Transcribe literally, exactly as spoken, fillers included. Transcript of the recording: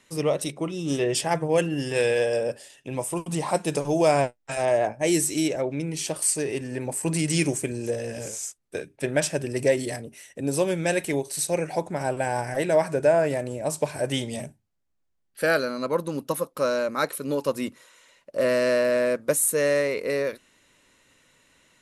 دلوقتي كل شعب هو ال- المفروض يحدد هو عايز ايه، او مين الشخص اللي المفروض يديره في ال- في المشهد اللي جاي يعني. النظام الملكي واقتصار الحكم على عيلة واحدة ده يعني أصبح قديم يعني. فعلا انا برضو متفق آه، معاك في النقطة دي. آه، بس آه،